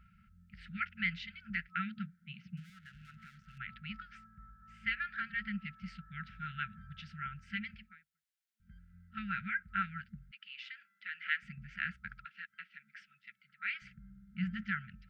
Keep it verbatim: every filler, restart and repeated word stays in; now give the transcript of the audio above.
It's worth mentioning that out of these more than one thousand light vehicles, seven hundred fifty support fuel level, which is around seventy-five percent. However, our dedication to enhancing this aspect of F M X one fifty device is determined.